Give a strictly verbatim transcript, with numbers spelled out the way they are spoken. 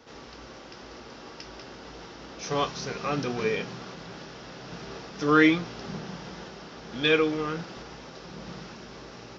trunks and underwear. Three, middle one,